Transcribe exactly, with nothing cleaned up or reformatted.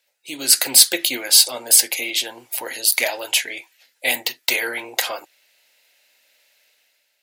He was conspicuous on this occasion for his gallantry and daring conduct.